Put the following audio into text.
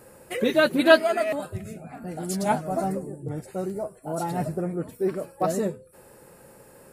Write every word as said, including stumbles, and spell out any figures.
Pidot, pidot. Potong story kok. Orang ngasih terus detik kok. Pas ya.